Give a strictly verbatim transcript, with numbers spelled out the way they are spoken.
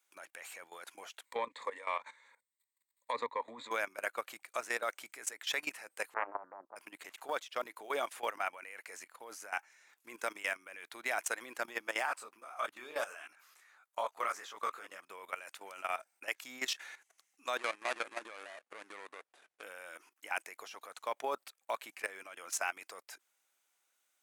nagy pekhe volt most pont, hogy a, azok a húzó emberek, akik azért, akik ezek segíthettek volna, tehát mondjuk egy Kovácsics Anikó olyan formában érkezik hozzá, mint amilyenben ő tud játszani, mint amilyenben játszott a Győr ellen, akkor azért sokkal könnyebb dolga lett volna neki is. Nagyon-nagyon-nagyon lerongyolódott játékosokat kapott, akikre ő nagyon számított